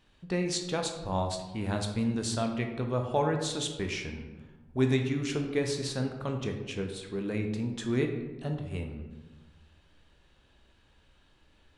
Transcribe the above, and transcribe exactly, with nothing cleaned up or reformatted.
Days just past he has been the subject of a horrid suspicion, with the usual guesses and conjectures relating to it and him.